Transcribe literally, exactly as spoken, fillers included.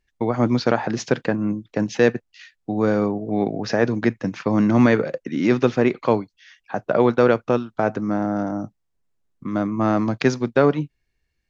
واحمد موسى راح ليستر كان كان ثابت و... و... وساعدهم جدا في ان هم يبقى يفضل فريق قوي. حتى اول دوري ابطال بعد ما ما ما, ما كسبوا الدوري،